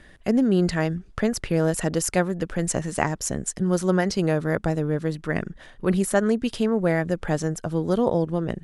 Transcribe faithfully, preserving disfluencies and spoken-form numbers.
In the meantime, Prince Peerless had discovered the princess's absence and was lamenting over it by the river's brim, when he suddenly became aware of the presence of a little old woman.